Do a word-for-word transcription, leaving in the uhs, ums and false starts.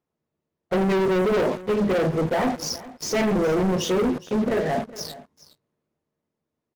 El llaurador entre advocats sembla un ocell entre gats.